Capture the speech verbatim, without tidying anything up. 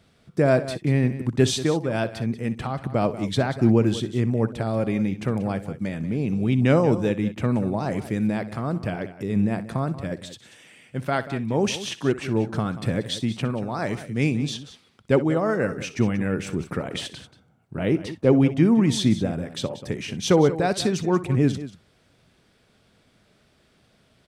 that and distill that and, and talk about exactly what does immortality and eternal life of man mean. We know that eternal life in that context, in that context, in fact, in most scriptural contexts, eternal life means that we are heirs, joint heirs with Christ, right? That we do receive that exaltation. So if that's his work and his